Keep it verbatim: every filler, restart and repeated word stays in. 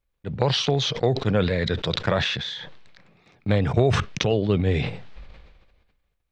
de borstels ook kunnen leiden tot krasjes. Mijn hoofd tolde mee.